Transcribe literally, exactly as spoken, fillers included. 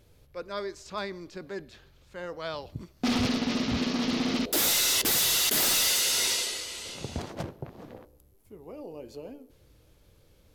But now it's time to bid farewell. Farewell, Isaiah.